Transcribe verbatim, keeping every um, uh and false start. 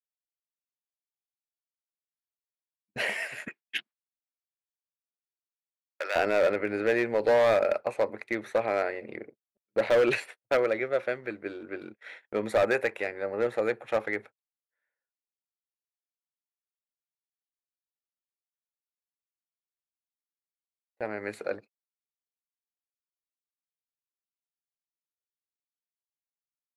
لا، انا انا بالنسبه لي الموضوع اصعب بكتير بصراحه يعني. بحاول بحاول اجيبها فاهم بال... بال... بال... بمساعدتك يعني، لو من غير مساعدتك مش عارف اجيبها. تمام، اسال.